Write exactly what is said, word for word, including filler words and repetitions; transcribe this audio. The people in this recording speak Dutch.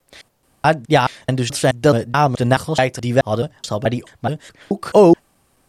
Ah, ja, en dus zijn de namen de nagelfeiten die we hadden, zal bij die maar ook ook